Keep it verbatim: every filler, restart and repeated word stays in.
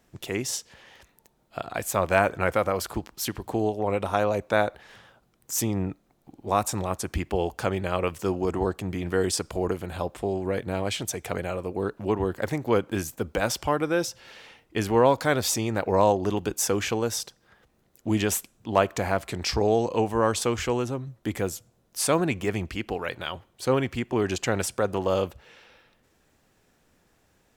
case. Uh, I saw that and I thought that was cool, super cool. Wanted to highlight that. Seen lots and lots of people coming out of the woodwork and being very supportive and helpful right now. I shouldn't say coming out of the wor- woodwork. I think what is the best part of this is we're all kind of seeing that we're all a little bit socialist. We just like to have control over our socialism because so many giving people right now, so many people who are just trying to spread the love.